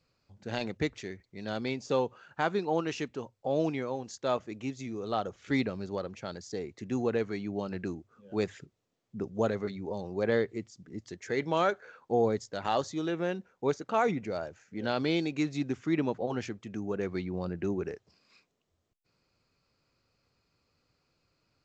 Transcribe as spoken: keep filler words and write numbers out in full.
to hang a picture. You know what I mean? So having ownership to own your own stuff, it gives you a lot of freedom, is what I'm trying to say, to do whatever you want to do yeah. with the whatever you own, whether it's it's a trademark or it's the house you live in or it's the car you drive. You yeah. know what I mean? It gives you the freedom of ownership to do whatever you want to do with it.